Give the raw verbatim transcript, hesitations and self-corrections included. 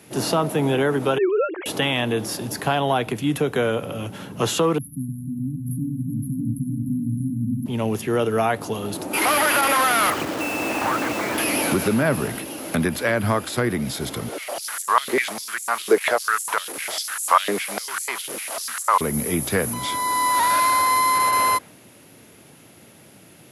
It's something that everybody understands. It's it's kind of like if you took a, a, a soda, you know, with your other eye closed. Movers on the road. With the Maverick and its ad hoc sighting system, Rocky's moving onto the cover of darkness, finds no haven from prowling A tens.